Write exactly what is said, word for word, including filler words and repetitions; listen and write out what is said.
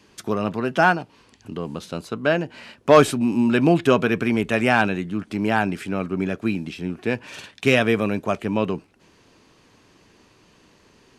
Scuola napoletana, andò abbastanza bene. Poi sulle molte opere prime italiane degli ultimi anni, fino al duemilaquindici, che avevano in qualche modo